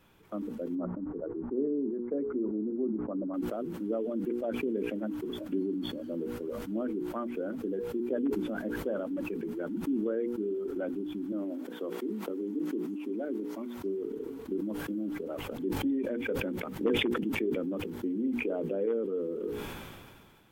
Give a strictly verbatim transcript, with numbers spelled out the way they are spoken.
Je sais qu'au niveau du fondamental, nous avons dépassé les cinquante pour cent d'évolution dans le programme. Moi, je pense hein, que les spécialistes qui sont experts en matière d'examen, ils voient que la décision est sortie. Ça veut dire que d'ici là, je pense que le maximum sera fait. Depuis un certain temps, la sécurité dans notre pays, qui a d'ailleurs... Euh,